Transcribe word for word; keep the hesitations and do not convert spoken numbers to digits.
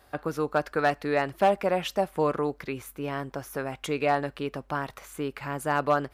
találkozókat követően felkereste Forró Krisztiánt, a szövetség elnökét a párt székházában.